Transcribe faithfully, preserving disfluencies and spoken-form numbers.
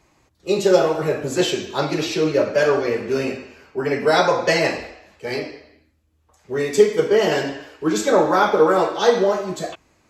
into that overhead position. I'm going to show you a better way of doing it. We're going to grab a band, okay? We're going to take the band, we're just going to wrap it around. I want you to